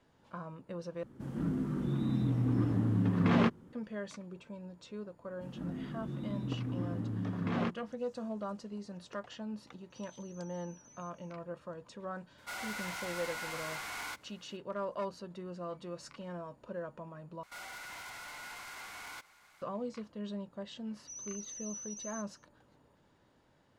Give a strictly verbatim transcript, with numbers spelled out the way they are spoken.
Um, it was available. Comparison between the two, the quarter inch and the half inch, and um, don't forget to hold on to these instructions. You can't leave them in uh, in order for it to run. You can save it as a little cheat sheet. What I'll also do is I'll do a scan and I'll put it up on my blog. As always, if there's any questions, please feel free to ask.